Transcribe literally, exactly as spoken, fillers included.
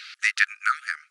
They didn't know him.